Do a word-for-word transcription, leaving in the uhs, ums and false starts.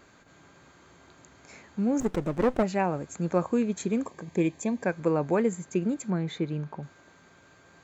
музыка добро пожаловать неплохую вечеринку как перед тем как была боли застегните мою ширинку